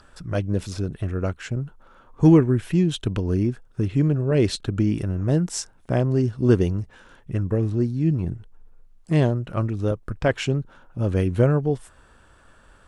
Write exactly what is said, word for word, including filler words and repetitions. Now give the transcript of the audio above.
It's a magnificent introduction. Who would refuse to believe the human race to be an immense family living in brotherly union, and under the protection of a venerable